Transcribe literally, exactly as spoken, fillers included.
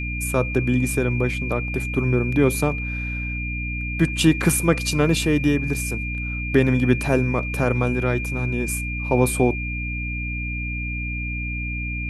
saatte bilgisayarın başında aktif durmuyorum diyorsan bütçeyi kısmak için hani şey diyebilirsin. Benim gibi telma, termal right'ın hani hava soğut